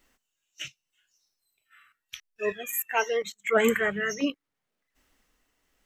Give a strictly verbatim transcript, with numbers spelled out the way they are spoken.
तो बस काव्यांश ड्राइंग कर रहा है अभी।